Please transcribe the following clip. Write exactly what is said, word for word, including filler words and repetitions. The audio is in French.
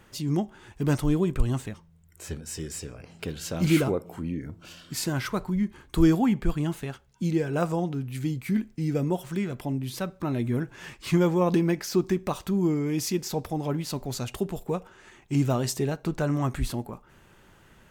Effectivement, eh ben ton héros il peut rien faire. C'est, c'est, c'est vrai. Quel, c'est un il choix couillu. C'est un choix couillu. Ton héros, il peut rien faire. Il est à l'avant de, du véhicule et il va morfler, il va prendre du sable plein la gueule. Il va voir des mecs sauter partout, euh, essayer de s'en prendre à lui sans qu'on sache trop pourquoi. Et il va rester là totalement impuissant, quoi.